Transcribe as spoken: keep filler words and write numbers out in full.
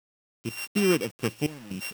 the spirit of performance